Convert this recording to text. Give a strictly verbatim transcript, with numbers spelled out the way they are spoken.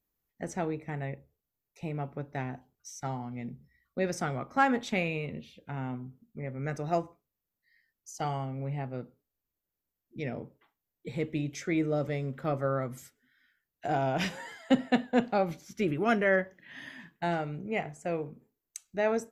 That's how we kind of came up with that song. And we have a song about climate change. Um, we have a mental health song. We have a, you know, hippie tree loving cover of, uh, of Stevie Wonder. Um, yeah. So that was,